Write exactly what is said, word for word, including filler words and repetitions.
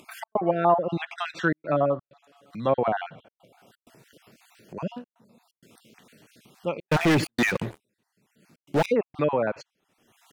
for a while in the country of Moab. What? No, here's the deal. Why is Moab?